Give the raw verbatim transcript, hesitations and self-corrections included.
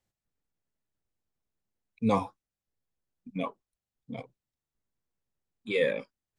No, no, no. Yeah.